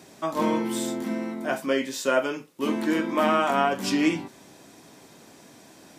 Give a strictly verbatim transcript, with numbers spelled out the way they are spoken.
My hopes, F major seven, look at my G.